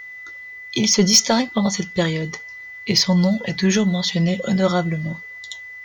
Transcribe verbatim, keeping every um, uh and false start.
Il se distingue pendant cette période, et son nom est toujours mentionné honorablement.